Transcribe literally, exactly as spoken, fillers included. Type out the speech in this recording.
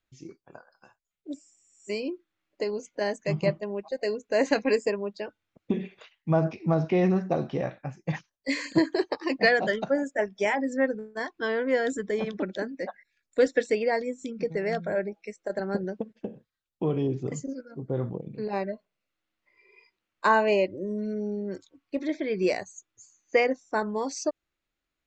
sí, la verdad. Sí, ¿te gusta escaquearte mucho? ¿Te gusta desaparecer mucho? Más que, más que eso, stalkear, así. Claro, también puedes stalkear, es verdad. Me había olvidado ese detalle importante. Puedes perseguir a alguien sin que te vea para ver qué está tramando. Por eso, Eso es verdad. súper bueno. Claro. A ver, mm, ¿qué preferirías? ¿Ser famoso